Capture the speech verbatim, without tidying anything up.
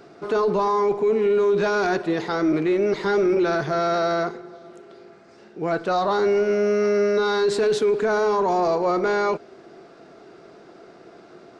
تضع كل ذات حمل حملها وترى الناس سكارى وما